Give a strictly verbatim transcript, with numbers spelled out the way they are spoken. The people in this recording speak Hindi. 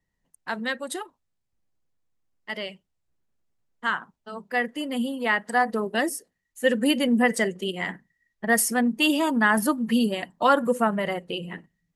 अब मैं पूछूं। अरे हाँ, तो करती नहीं यात्रा दो गज, फिर भी दिन भर चलती है। रसवंती है, नाजुक भी है, और गुफा में रहती है।